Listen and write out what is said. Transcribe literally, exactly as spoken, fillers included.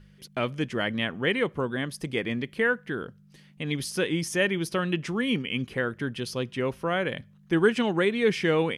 of the Dragnet radio programs to get into character. And he was he said he was starting to dream in character just like Joe Friday. The original radio show